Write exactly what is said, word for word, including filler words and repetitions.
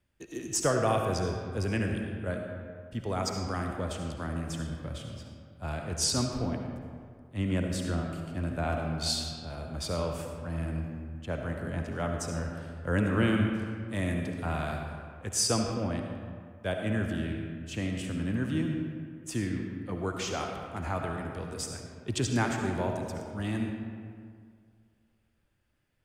It started off as, a, as an interview, right? People asking Brian questions, Brian answering the questions. Uh, at some point, Amy Adams Strunk, Kenneth Adams, uh, myself, Ran, Chad Brinker, Anthony Robinson are, are in the room, and uh, at some point, that interview changed from an interview to a workshop on how they were going to build this thing. It just naturally evolved into it. Ran